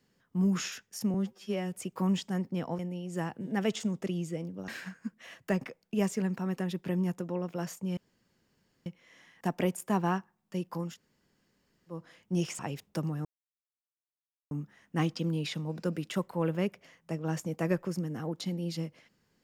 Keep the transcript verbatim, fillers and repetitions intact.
muž smútiaci, konštantne ovený za, na večnú trízeň. Tak ja si len pamätám, že pre mňa to bolo vlastne tá predstava tej konštanty, bo nech sa aj v tom mojom najtemnejšom období čokoľvek, tak vlastne tak, ako sme naučení, že